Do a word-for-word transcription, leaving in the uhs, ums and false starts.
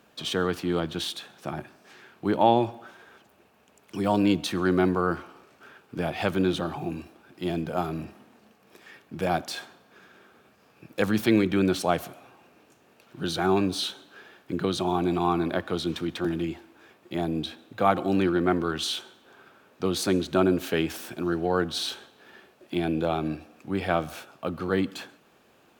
to share with you. I just thought we all we all need to remember that heaven is our home, and um, that everything we do in this life resounds and goes on and on and echoes into eternity. And God only remembers those things done in faith and rewards. And um, we have a great